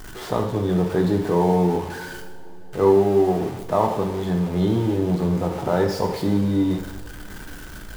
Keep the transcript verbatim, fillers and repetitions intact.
Estados Unidos, acredito. Eu, eu tava planejando ir uns anos atrás, só que